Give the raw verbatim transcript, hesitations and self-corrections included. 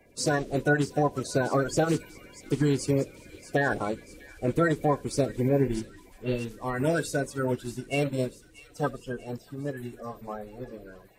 percent and thirty-four percent, or seventy degrees Fahrenheit, and thirty-four percent humidity is are another sensor, which is the ambient temperature and humidity of my living room.